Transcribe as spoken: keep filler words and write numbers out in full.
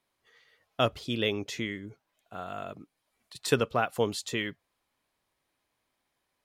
appealing to um, to the platforms to